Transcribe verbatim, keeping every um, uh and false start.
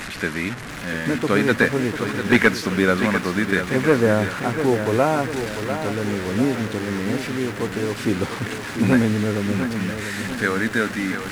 Είστε δει. Ε, το, το είδατε, το, το, το μπήκατε στον πειρασμό να το δείτε. Ε, βέβαια, ακούω πολλά, μου το λένε οι γονείς, μου το λένε οι έφηβοι, οπότε οφείλω να είμαι ενημερωμένο. Θεωρείτε ότι